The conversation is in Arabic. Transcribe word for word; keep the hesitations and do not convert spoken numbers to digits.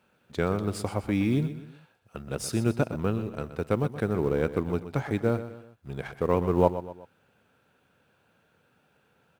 بيان للصحفيين أن الصين تأمل أن تتمكن الولايات المتحدة من احترام الوقت